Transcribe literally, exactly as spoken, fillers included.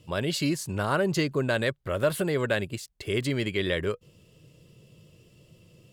మనిషి స్నానం చేయకుండానే ప్రదర్శన ఇవ్వడానికి స్టేజి మీదికెళ్ళాడు.